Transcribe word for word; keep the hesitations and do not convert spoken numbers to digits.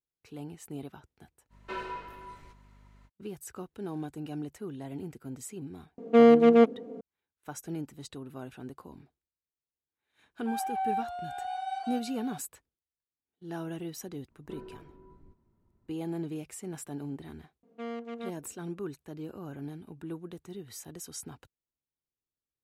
längst ner i vattnet. Vetskapen om att den gamle tullaren inte kunde simma var gjord, fast hon inte förstod varifrån det kom. Han måste upp ur vattnet, nu genast. Laura rusade ut på bryggan. Benen vek sig nästan under henne. Rädslan bultade i öronen och blodet rusade så snabbt.